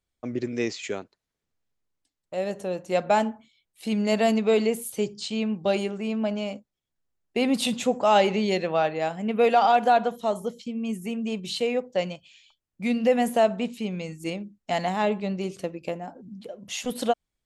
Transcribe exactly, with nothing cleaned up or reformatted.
birindeyiz şu an. Evet evet ya ben filmleri hani böyle seçeyim, bayılayım hani benim için çok ayrı yeri var ya. Hani böyle arda arda fazla film izleyeyim diye bir şey yok da hani günde mesela bir film izleyeyim. Yani her gün değil tabii ki hani şu sıra